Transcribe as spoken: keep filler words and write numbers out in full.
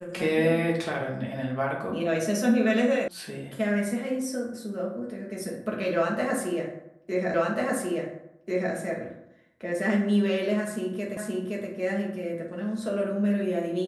Que, claro, en, en el Y barco, a veces esos niveles de, sí. que a veces hay su- sudoku, tengo que ser- porque yo antes hacía, deja- yo antes hacía, y dejé de hacerlo. Que a veces hay niveles así que te, así que te quedas y que te pones un solo número y adivinas.